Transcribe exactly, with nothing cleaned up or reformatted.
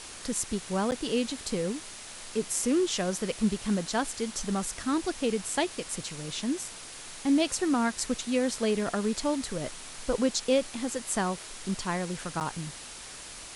to speak well at the age of two. It soon shows that it can become adjusted to the most complicated psychic situations, and makes remarks which years later are retold to it, but which it has itself entirely forgotten.